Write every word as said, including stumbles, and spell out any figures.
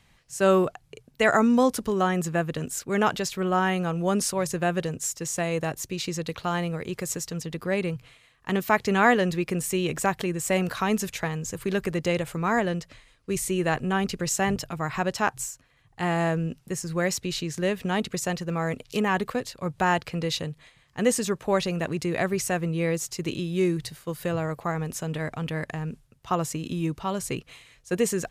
So there are multiple lines of evidence. We're not just relying on one source of evidence to say that species are declining or ecosystems are degrading. And in fact, in Ireland, we can see exactly the same kinds of trends. If we look at the data from Ireland, we see that ninety percent of our habitats, um, this is where species live, ninety percent of them are in inadequate or bad condition. And this is reporting that we do every seven years to the E U to fulfil our requirements under, under um, policy, E U policy. So this is